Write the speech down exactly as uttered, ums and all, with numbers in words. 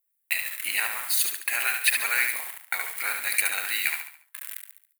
Et iama subtera ĉemrego aŭ granda galerio.